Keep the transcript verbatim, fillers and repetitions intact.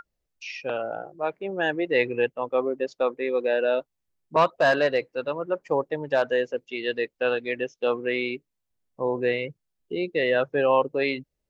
अच्छा, बाकी मैं भी देख लेता हूँ कभी डिस्कवरी वगैरह। बहुत पहले देखता था, मतलब छोटे में ज्यादा ये सब चीजें देखता था कि डिस्कवरी हो गई, ठीक है, या फिर और कोई